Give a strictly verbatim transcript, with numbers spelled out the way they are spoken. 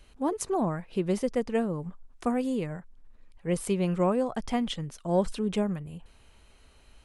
Once more he visited Rome for a year, receiving royal attentions all through Germany.